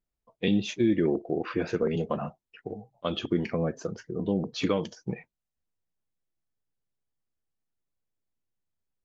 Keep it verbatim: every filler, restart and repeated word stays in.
練習量をこう増やせばいいのかなって、こう、安直に考えてたんですけど、どうも違うんですね。